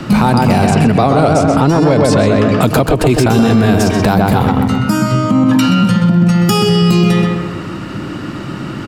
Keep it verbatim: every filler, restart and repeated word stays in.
podcast, and about us on our website, a couple takes on m s dot com.